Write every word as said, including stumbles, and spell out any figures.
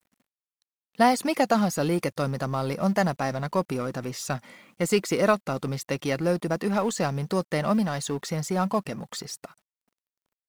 Lähes mikä tahansa liiketoimintamalli on tänä päivänä kopioitavissa, ja siksi erottautumistekijät löytyvät yhä useammin tuotteen ominaisuuksien sijaan kokemuksista.